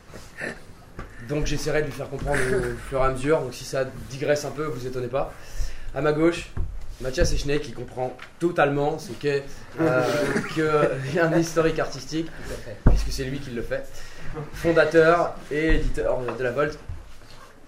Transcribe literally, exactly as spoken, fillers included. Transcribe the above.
Donc j'essaierai de lui faire comprendre au fur et à mesure. Donc si ça digresse un peu, vous étonnez pas. À ma gauche, Mathias Echner qui comprend totalement ce qu'est euh, qu'un historique artistique, puisque c'est lui qui le fait. Fondateur et éditeur de La Volte.